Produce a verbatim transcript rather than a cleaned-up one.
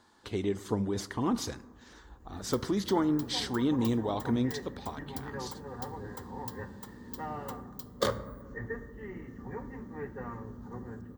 located from Wisconsin. Uh, so please join Shri and me in welcoming to the podcast.